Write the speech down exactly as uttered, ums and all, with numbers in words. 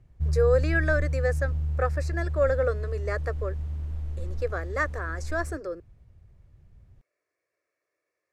ജോലിയുള്ള ഒരു ദിവസം പ്രൊഫഷണൽ കോളുകളൊന്നും ഇല്ലാത്തപ്പോൾ എനിക്ക് വല്ലാത്ത ആശ്വാസം തോന്നി.